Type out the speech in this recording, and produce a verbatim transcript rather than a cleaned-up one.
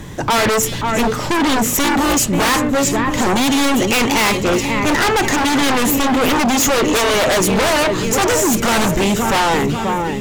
artists, including singers, rappers, comedians, and actors. And I'm a comedian and singer in the Detroit area as well, so this is gonna be fun.